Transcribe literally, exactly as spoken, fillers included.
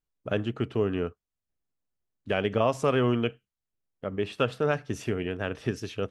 Bence kötü oynuyor. Yani Galatasaray oyunda ya Beşiktaş'tan herkes iyi oynuyor neredeyse şu an.